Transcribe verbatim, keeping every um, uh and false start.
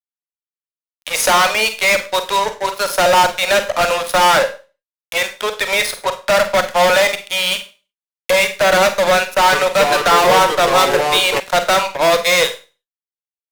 इसामी के फुतुह उस सलातिनत अनुसार इल्तुतमिश उत्तर पठौलन की एहि तरहक वंशानुगत दावा सभक दिन खत्म भ गेल।